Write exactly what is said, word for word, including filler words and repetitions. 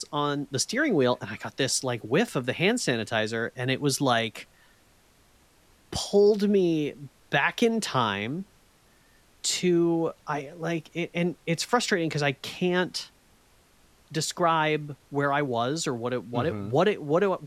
on the steering wheel, and I got this like whiff of the hand sanitizer, and it was like pulled me back in time to I like it, and it's frustrating because I can't describe where I was or what it what mm-hmm. it what it what it